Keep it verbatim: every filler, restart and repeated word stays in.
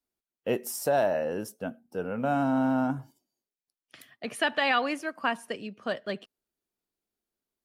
it says, da, da, da, da. Except I always request that you put like